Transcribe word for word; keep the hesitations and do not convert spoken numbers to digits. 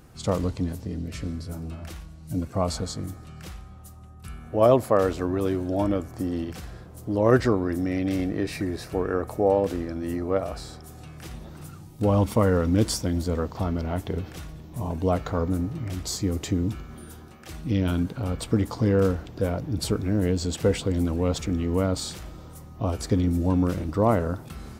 start looking at the emissions and, uh, and the processing. Wildfires are really one of the larger remaining issues for air quality in the U S Wildfire emits things that are climate active, uh, black carbon and C O two. And uh, it's pretty clear that in certain areas, especially in the western U S, uh, it's getting warmer and drier.